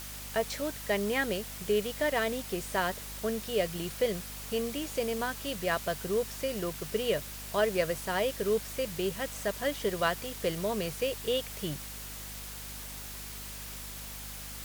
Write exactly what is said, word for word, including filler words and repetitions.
अछूत कन्या में देविका रानी के साथ उनकी अगली फिल्म हिंदी सिनेमा की व्यापक रूप से लोकप्रिय और व्यावसायिक रूप से बेहद सफल शुरुआती फिल्मों में से एक थी।